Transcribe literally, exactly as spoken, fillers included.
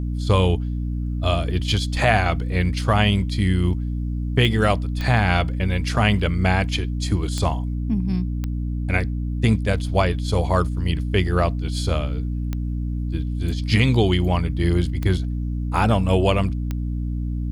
So uh, it's just tab and trying to figure out the tab and then trying to match it to a song. Mm-hmm. And I think that's why it's so hard for me to figure out this, uh, this, this jingle we want to do, is because I don't know what I'm